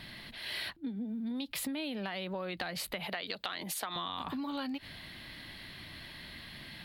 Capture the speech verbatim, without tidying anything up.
Miksi meillä ei voitaisi tehdä jotain samaa? Kun me ollaan niin...